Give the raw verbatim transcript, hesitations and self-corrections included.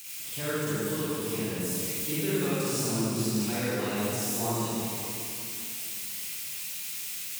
Character political candidates give their vote to someone whose entire life is flaunted.